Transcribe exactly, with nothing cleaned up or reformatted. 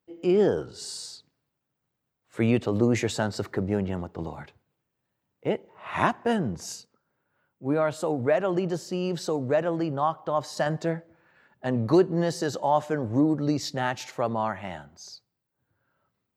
is for you to lose your sense of communion with the Lord. It happens. We are so readily deceived, so readily knocked off center, and goodness is often rudely snatched from our hands.